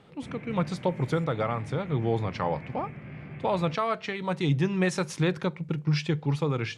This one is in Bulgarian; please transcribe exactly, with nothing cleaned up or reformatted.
Плюс като имате сто процента гаранция, какво означава това? Това означава, че имате един месец след като приключите курса да решите